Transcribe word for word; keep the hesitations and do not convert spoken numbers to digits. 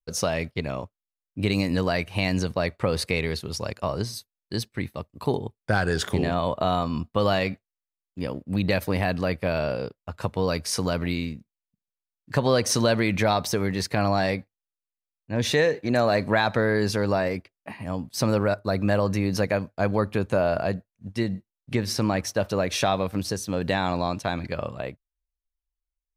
It's like, you know, getting into like hands of like pro skaters was like, oh, this is this is pretty fucking cool. That is cool. You know, um, but like, you know, we definitely had like a a couple like celebrity, a couple like celebrity drops that were just kind of like, no shit, you know, like rappers or like, you know, some of the re- like metal dudes. Like I I worked with, uh, I did give some like stuff to like Shava from System of a Down a long time ago. Like,